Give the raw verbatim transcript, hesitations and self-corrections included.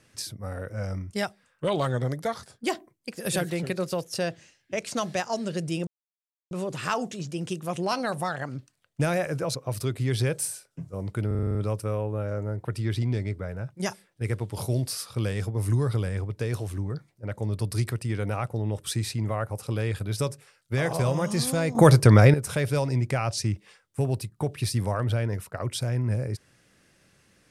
Maar, um... ja. Wel langer dan ik dacht. Ja, ik zou denken dat dat... Uh, ik snap bij andere dingen... Bijvoorbeeld hout is denk ik wat langer warm. Nou ja, als afdruk hier zet... dan kunnen we dat wel uh, een kwartier zien, denk ik bijna. Ja. En ik heb op een grond gelegen, op een vloer gelegen, op een tegelvloer. En daar konden we tot drie kwartier daarna... konden we nog precies zien waar ik had gelegen. Dus dat werkt oh. wel, maar het is vrij korte termijn. Het geeft wel een indicatie. Bijvoorbeeld die kopjes die warm zijn en koud zijn... Hè, is